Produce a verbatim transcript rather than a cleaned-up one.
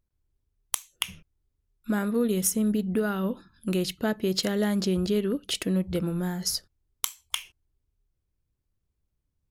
Manvuuli esimbiddwawo ng'ekipaapi ekya langi enjeru kitunudde mu maaso.